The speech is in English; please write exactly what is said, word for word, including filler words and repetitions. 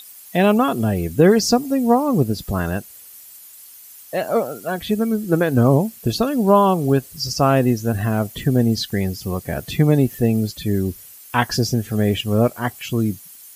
And I'm not naive. There is something wrong with this planet. Uh, actually, let me, let me no. There's something wrong with societies that have too many screens to look at, too many things to access information without actually